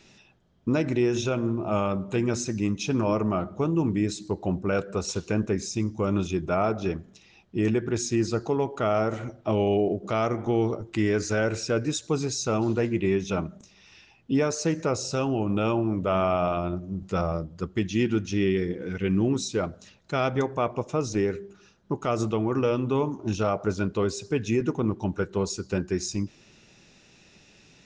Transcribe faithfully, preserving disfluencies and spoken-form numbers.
Na igreja uh, tem a seguinte norma: quando um bispo completa setenta e cinco anos de idade, ele precisa colocar o, o cargo que exerce à disposição da igreja. E a aceitação ou não da, da, do pedido de renúncia cabe ao Papa fazer. No caso de Dom Orlando, já apresentou esse pedido quando completou setenta e cinco